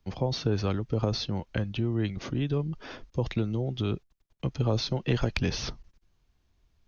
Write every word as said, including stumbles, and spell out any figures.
française à l'opération Enduring Freedom porte le nom de opération Héraclès.